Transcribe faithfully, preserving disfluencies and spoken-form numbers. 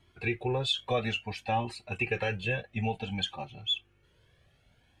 Matrícules, codis postals, etiquetatge i moltes més coses.